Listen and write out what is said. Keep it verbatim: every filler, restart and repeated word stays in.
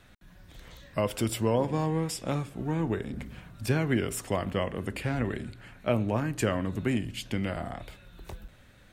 After twelve hours of rowing, Darius climbed out of the canoe and lied down on the beach to nap.